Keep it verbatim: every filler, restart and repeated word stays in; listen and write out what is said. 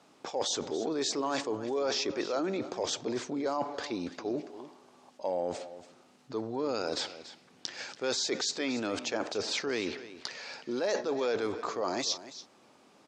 possible, this life of worship is only possible if we are people of the Word. Verse sixteen of chapter three. Let the word of Christ